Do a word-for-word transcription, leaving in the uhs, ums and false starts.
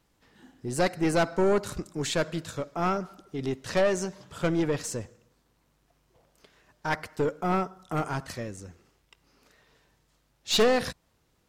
Les Actes des Apôtres au chapitre un et les treize premiers versets. Acte un, un à treize. Chers,